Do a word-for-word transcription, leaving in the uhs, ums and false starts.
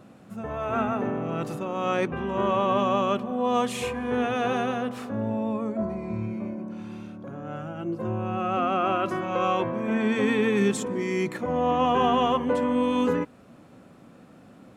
That thy blood was shed for me, and that thou bidst me come to thee.